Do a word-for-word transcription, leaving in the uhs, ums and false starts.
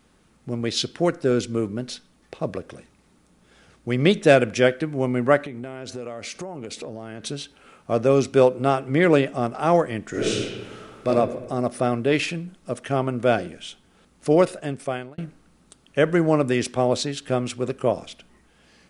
when we support those movements publicly. We meet that objective when we recognize that our strongest alliances are those built not merely on our interests, but on a foundation of common values. Fourth and finally, every one of these policies comes with a cost.